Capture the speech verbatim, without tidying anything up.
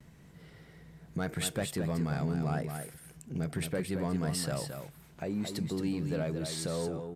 my perspective on my own life, my perspective on myself. I used to believe that I was so